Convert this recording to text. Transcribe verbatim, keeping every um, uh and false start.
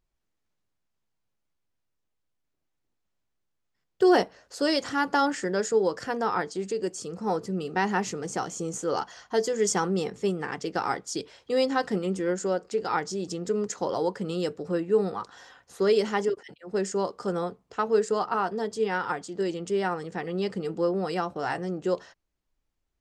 对，所以他当时的时候，我看到耳机这个情况，我就明白他什么小心思了。他就是想免费拿这个耳机，因为他肯定觉得说这个耳机已经这么丑了，我肯定也不会用了，所以他就肯定会说，可能他会说啊，那既然耳机都已经这样了，你反正你也肯定不会问我要回来，那你就